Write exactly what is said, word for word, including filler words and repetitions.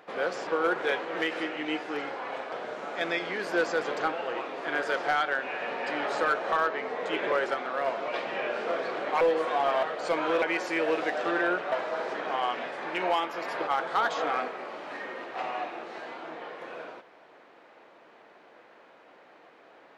this bird that make it uniquely, and they use this as a template and as a pattern to start carving decoys on their own. Uh, some little, obviously a little bit cruder um, nuances to the Hakshan.